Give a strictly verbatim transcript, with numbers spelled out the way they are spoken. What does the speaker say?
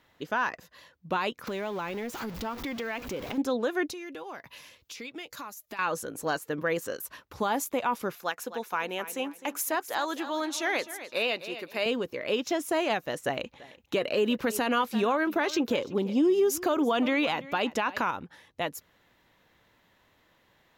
Five. Bite Clear aligners are doctor-directed and delivered to your door. Treatment costs thousands less than braces. Plus, they offer flexible, flexible financing, financing, accept eligible insurance, insurance, and you can pay with your H S A F S A. Get eighty percent off your impression kit when you use code WONDERY at Byte dot com. That's